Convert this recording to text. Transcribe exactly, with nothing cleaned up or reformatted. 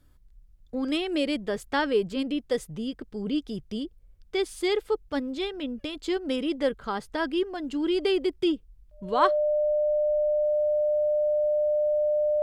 उ'नें मेरे दस्तावेजें दी तसदीक पूरी कीती ते सिर्फ पंजें मिंटें च मेरी दरखास्ता गी मंजूरी देई दित्ती, वाह् !